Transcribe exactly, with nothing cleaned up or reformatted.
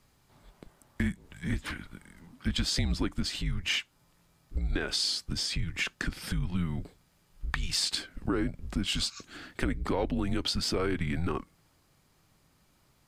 it, it, it just seems like this huge mess, this huge Cthulhu beast, right? That's just kind of gobbling up society and not